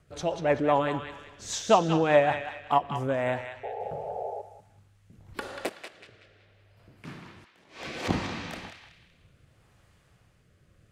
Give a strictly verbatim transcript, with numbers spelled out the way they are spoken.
top red line, somewhere up there.